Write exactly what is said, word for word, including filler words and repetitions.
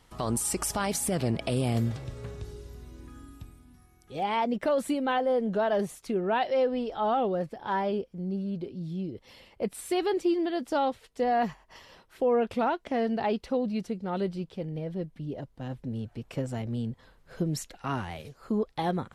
on six fifty-seven A M. Yeah, Nicole C. Mylan got us to right where we are with I Need You. It's seventeen minutes after four o'clock, and I told you technology can never be above me because, I mean, whomst I? Who am I?